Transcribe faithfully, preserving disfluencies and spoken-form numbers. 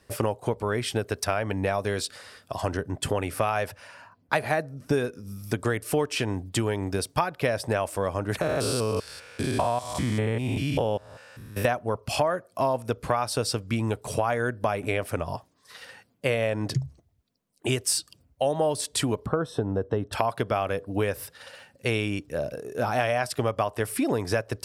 Ethanol Corporation at the time, and now there's one hundred twenty-five. I've had the the great fortune doing this podcast now for one hundred people that were part of the process of being acquired by Amphenol. And it's almost to a person that they talk about it with a, uh, I ask them about their feelings at the